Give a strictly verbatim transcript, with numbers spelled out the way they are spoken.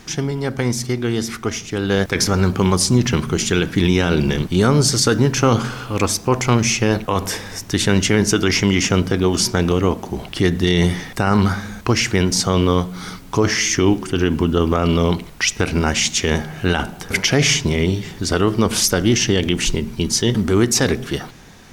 Przemienia Pańskiego jest w kościele tak zwanym pomocniczym, w kościele filialnym. I on zasadniczo rozpoczął się od tysiąc dziewięćset osiemdziesiątego ósmego roku, kiedy tam poświęcono kościół, który budowano czternaście lat. Wcześniej, zarówno w Stawiszy, jak i w Śnietnicy, były cerkwie.